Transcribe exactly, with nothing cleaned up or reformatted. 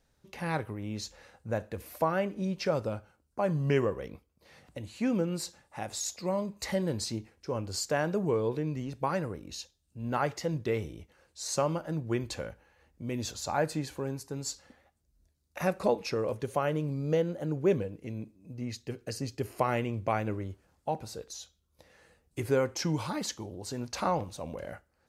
categories that define each other by mirroring. And humans have strong tendency to understand the world in these binaries. Night and day, summer and winter. Many societies, for instance, have culture of defining men and women in these as these defining binary opposites. If there are two high schools in a town somewhere,